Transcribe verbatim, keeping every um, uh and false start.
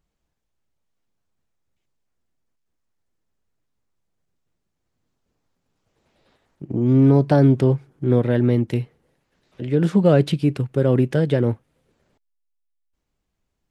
No tanto, no realmente. Yo los jugaba de chiquito, pero ahorita ya no.